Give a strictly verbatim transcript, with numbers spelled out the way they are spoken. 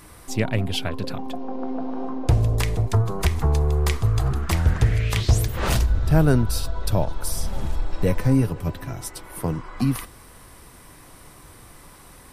dass ihr eingeschaltet habt. Talent Talks, der Karriere-Podcast von Yves